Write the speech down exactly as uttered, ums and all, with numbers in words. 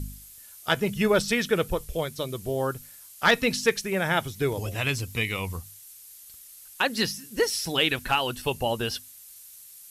I think U S C is going to put points on the board. I think sixty and a half is doable. Boy, that is a big over. I'm just, this slate of college football this